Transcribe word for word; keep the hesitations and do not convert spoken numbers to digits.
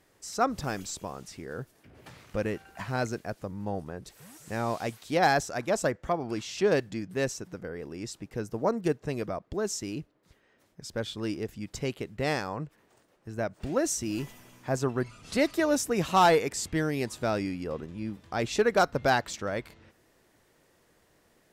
sometimes spawns here, but it hasn't at the moment. Now, I guess, I guess I probably should do this at the very least, because the one good thing about Blissey, especially if you take it down, is that Blissey has a ridiculously high experience value yield, and you, I should have got the backstrike.